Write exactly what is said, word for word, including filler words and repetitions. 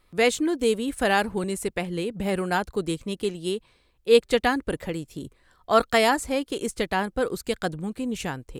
ویشنو دیوی فرار ہونے سے پہلے بھیروناتھ کو دیکھنے کے لیے ایک چٹان پر کھڑی تھی اور قیاس ہے کہ اس چٹان پر اس کے قدموں کے نشان تھے۔